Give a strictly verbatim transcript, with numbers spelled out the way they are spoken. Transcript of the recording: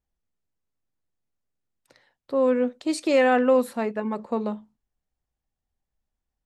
Doğru. Keşke yararlı olsaydı ama kola.